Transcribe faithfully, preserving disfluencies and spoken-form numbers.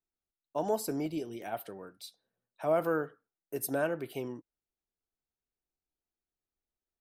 almost immediately afterwards. However, its manner became